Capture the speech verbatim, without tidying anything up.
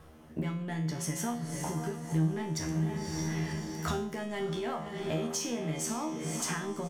명란젓에서 고급 명란젓, 건강한 기업 에이치엠에서 장건